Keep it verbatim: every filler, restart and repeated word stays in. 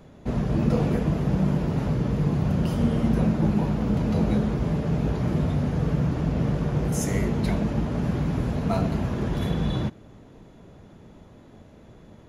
Bentuknya kita rumah bentuknya sẽ trong ban